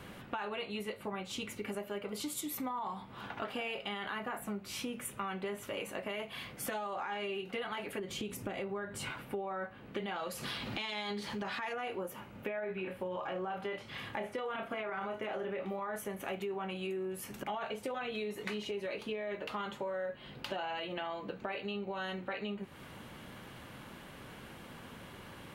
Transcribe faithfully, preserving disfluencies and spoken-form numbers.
but I wouldn't use it for my cheeks because I feel like it was just too small, okay? And I got some cheeks on this face, okay? So I didn't like it for the cheeks, but it worked for the nose. And the highlight was very beautiful. I loved it. I still want to play around with it a little bit more since I do want to use, I still want to use these shades right here, the contour, the, you know, the brightening one, brightening